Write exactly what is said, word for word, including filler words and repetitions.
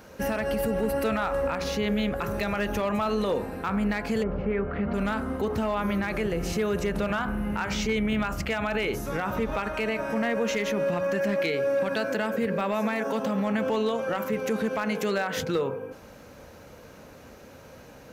ছাড়া কিছু বুঝতো না, আর সে মিম আজকে আমারে চর মারলো। আমি না খেলে সেও খেত না, কোথাও আমি না গেলে সেও যেত না। আর সেই মিম আজকে আমারে রাফি পার্কের এক কোনায় বসে এসব ভাবতে থাকে। হঠাৎ রাফির বাবা মায়ের কথা মনে পড়লো, রাফির চোখে পানি চলে আসলো।